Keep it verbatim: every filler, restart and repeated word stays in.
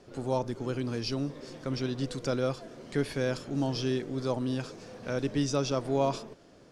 Pouvoir découvrir une région, comme je l'ai dit tout à l'heure, que faire, où manger, où dormir, euh, les paysages à voir.